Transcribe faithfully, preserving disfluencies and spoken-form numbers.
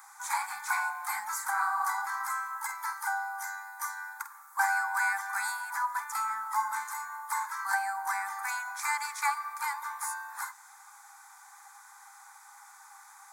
shady treatment's wrong. Will you wear green, oh my dear, oh my dear? Will you wear green, Jenny Jenkins?